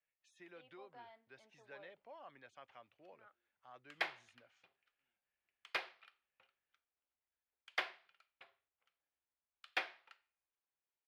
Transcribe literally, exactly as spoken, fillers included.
C'est le double de ce qui se donnait, pas en mille neuf cent trente-trois, là, en deux mille dix-neuf.